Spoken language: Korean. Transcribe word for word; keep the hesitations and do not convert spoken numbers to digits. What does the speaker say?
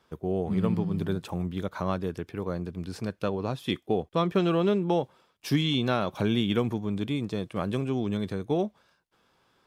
되고 음. 이런 부분들에서 정비가 강화돼야 될 필요가 있는데 좀 느슨했다고도 할 수 있고 또 한편으로는 뭐 주의나 관리 이런 부분들이 이제 좀 안정적으로 운영이 되고